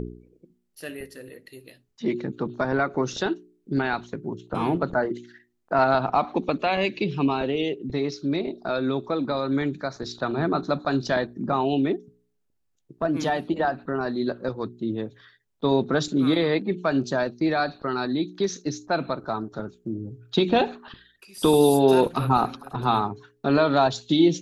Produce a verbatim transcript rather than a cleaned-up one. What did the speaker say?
चलिए चलिए ठीक है। ठीक है, तो पहला क्वेश्चन मैं आपसे पूछता हूँ, हम्म। बताइए। अ, आपको पता है कि हमारे देश में लोकल गवर्नमेंट का सिस्टम है, मतलब पंचायत, गांवों में हम्म। पंचायती राज प्रणाली ल- होती है। तो प्रश्न हाँ ये हाँ। है कि पंचायती राज प्रणाली किस स्तर पर काम करती है, ठीक है। किस तो स्तर पर हाँ, काम करती हाँ, है? मतलब राष्ट्रीय